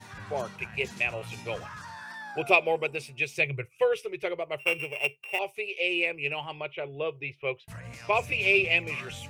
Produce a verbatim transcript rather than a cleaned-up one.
spark to get Matt Olson going. We'll talk more about this in just a second, but first, let me talk about my friends over at Coffee A M. You know how much I love these folks. Coffee A M is your